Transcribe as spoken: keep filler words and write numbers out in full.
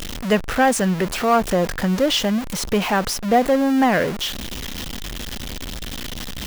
The present betrothed condition is perhaps better than marriage.